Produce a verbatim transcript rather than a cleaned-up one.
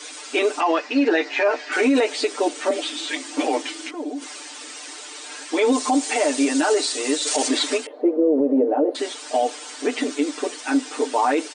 In our e-lecture, Pre-Lexical Processing Part two, we will compare the analysis of the speech signal with the analysis of written input and provide